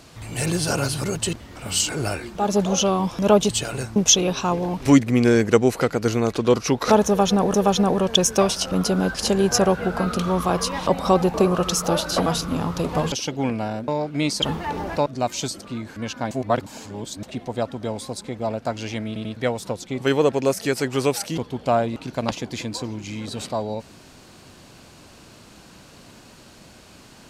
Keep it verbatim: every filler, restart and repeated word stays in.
Mieli zaraz wrócić, rozstrzelali. Bardzo dużo rodziców przyjechało. Wójt gminy Grabówka Katarzyna Todorczuk. Bardzo ważna, bardzo ważna uroczystość. Będziemy chcieli co roku kontynuować obchody tej uroczystości właśnie o tej porze. Szczególne to miejsce to dla wszystkich mieszkańców powiatu białostockiego, ale także ziemi białostockiej. Wojewoda podlaski Jacek Brzozowski. To tutaj kilkanaście tysięcy ludzi zostało